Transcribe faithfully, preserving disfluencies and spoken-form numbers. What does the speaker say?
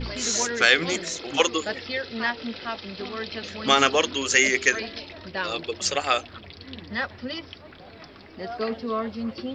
فاهمني؟ وبرضه ما انا برضه زي كده بصراحه.